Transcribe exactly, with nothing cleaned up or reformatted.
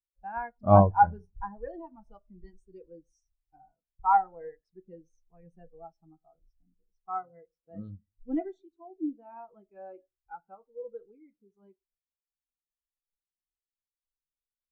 fact. Oh, okay. I, I was I really had myself convinced that it was uh, fireworks because, like I said, the last time I thought it was, it was fireworks. But mm. whenever she told me that, like, uh, I felt a little bit weird because, like,